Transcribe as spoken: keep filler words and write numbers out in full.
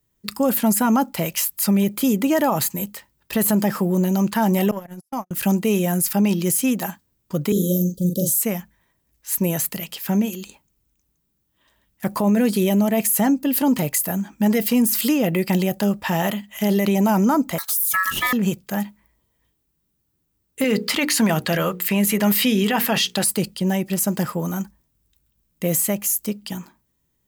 utgår från samma text som i ett tidigare avsnitt, presentationen om Tanja Lorentzon från D N:s familjesida på dn.se snedstreck familj. Jag kommer att ge några exempel från texten, men det finns fler du kan leta upp här eller i en annan text som du själv hittar. Uttryck som jag tar upp finns i de fyra första styckena i presentationen. Det är sex stycken.